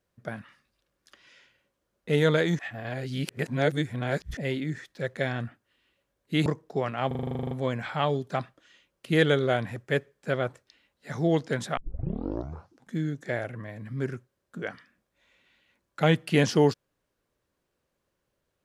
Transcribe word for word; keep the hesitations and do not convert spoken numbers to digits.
Ei ole yhtään, ei yhtäkään. Kurkku on avoin hauta, kielellään he pettävät ja huultensa kyykäärmeen myrkkyä. Kaikkien suusta